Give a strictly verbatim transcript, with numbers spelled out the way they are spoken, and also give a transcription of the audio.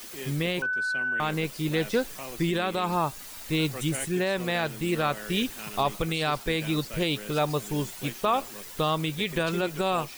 में आने कीले च पीरा दा हा ते जिसले मैं अद्धी राती अपने आपे गी उत्थे इकला महसूस किया तां मिगी डर लगा।